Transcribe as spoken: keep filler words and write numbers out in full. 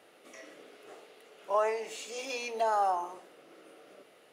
おいしいな。